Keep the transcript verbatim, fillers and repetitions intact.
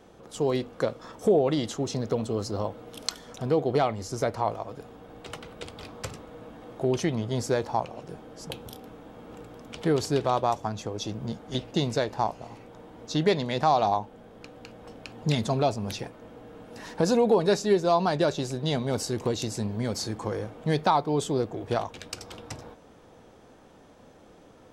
做一个获利出清的动作的时候，很多股票你是在套牢的，国巨你一定是在套牢的。六四八八环球晶你一定在套牢，即便你没套牢，你也赚不到什么钱。可是如果你在四月十号卖掉，其实你有没有吃亏？其实你没有吃亏啊，因为大多数的股票。